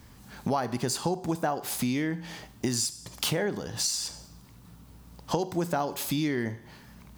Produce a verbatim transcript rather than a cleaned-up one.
Why? Because hope without fear is careless. Hope without fear